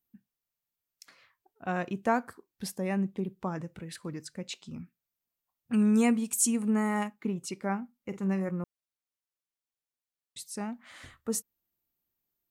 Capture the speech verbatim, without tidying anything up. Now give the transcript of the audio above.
И так постоянно перепады происходят, скачки. Необъективная критика. Это, наверное,